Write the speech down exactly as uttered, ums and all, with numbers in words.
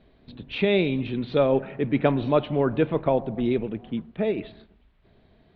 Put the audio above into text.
to change, and so it becomes much more difficult to be able to keep pace.